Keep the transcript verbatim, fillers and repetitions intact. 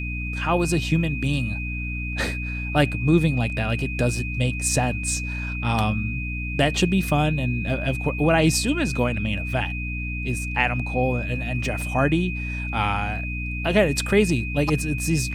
how is a human being like moving like that? Like, it doesn't make sense. Um, that should be fun. And uh, of course, what I assume is going to main event is Adam Cole and, and Jeff Hardy. Uh, again, it's crazy. Like, it's it's these